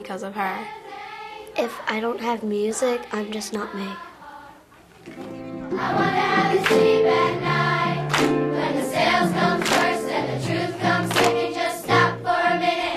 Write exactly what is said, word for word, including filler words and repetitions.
because of her. If I don't have music, I'm just not me. I want to have you sleep at night when the sales come first and the truth comes second. Just stop for a minute.